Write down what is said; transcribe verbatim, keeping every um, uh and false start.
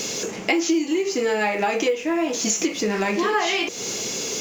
And she lives in a like luggage, right? She sleeps in a luggage. Yeah, right.